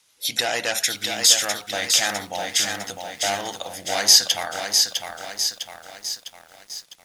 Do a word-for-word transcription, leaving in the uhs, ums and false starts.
He died after being died struck after by a cannonball during the Battle of Wai Satara.